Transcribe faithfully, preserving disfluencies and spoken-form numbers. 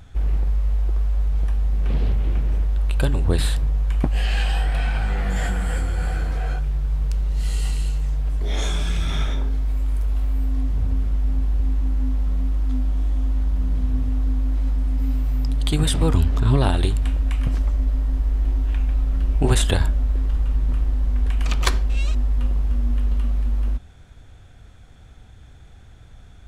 Kan wes iki wes borong aku lali wes dah.